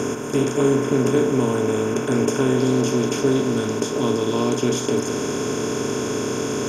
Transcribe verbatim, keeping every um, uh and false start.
The open pit mining and tailings retreatment are the largest of